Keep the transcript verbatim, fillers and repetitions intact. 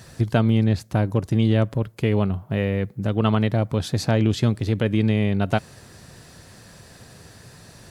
también esta cortinilla porque, bueno, eh, de alguna manera, pues esa ilusión que siempre tiene Natalia